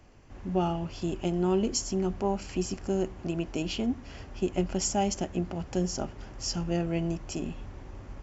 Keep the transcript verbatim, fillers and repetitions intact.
while he acknowledged Singapore's physical limitations he emphasised the importance of sovereignty